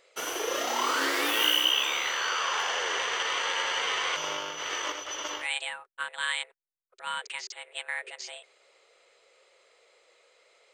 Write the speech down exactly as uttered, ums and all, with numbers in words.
Radio online. Broadcasting emergency.